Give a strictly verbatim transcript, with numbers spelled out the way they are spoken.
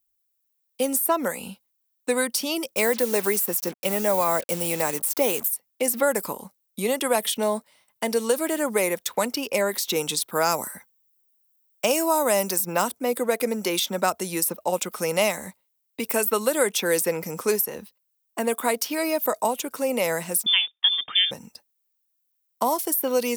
In summary, the routine air delivery system in an O R in the United States is vertical, unidirectional, and delivered at a rate of twenty air exchanges per hour. A O R N does not make a recommendation about the use of ultra-clean air because the literature is inconclusive and the criteria for ultra-clean air has not been determined. All facilities